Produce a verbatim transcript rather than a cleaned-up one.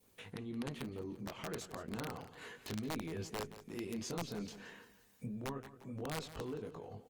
And you mentioned the, the hardest part now, to me, is that in some sense, work was political